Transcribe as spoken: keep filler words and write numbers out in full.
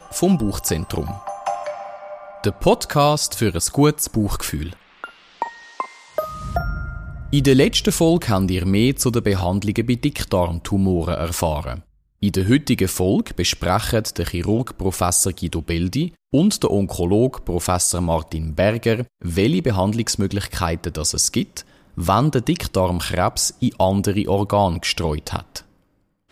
vom Bauchzentrum. Der Podcast für ein gutes Bauchgefühl. In der letzten Folge habt ihr mehr zu den Behandlungen bei Dickdarmtumoren erfahren. In der heutigen Folge besprechen der Chirurg Professor Guido Beldi und der Onkologe Professor Martin Berger, welche Behandlungsmöglichkeiten das es gibt, wenn der Dickdarmkrebs in andere Organe gestreut hat.